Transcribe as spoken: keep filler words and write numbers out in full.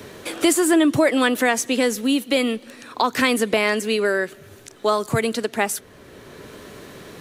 This is an important one for us because we've been all kinds of bands. We were, well, according to the press,